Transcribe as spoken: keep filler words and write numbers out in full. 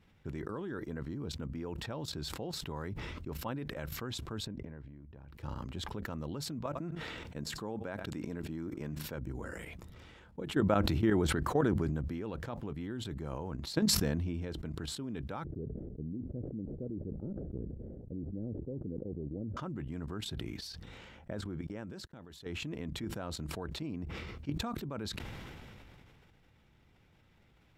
To the earlier interview, as Nabil tells his full story, you'll find it at first person interview dot com. Just click on the listen button and scroll back to the interview in February. What you're about to hear was recorded with Nabil a couple of years ago, and since then he has been pursuing a doctorate in New Testament studies at Oxford, and he's now spoken at over one hundred universities. As we began this conversation in two thousand fourteen, he talked about his